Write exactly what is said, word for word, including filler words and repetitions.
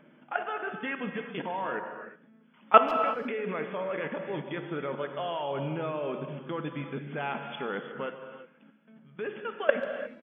I thought this game was going to be hard. I looked at the game and I saw like a couple of gifs of it. I was like, oh no, this is going to be disastrous. But this is like